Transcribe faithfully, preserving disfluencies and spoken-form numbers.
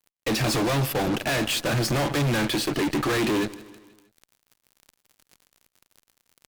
It has a well-formed edge that has not been noticeably degraded.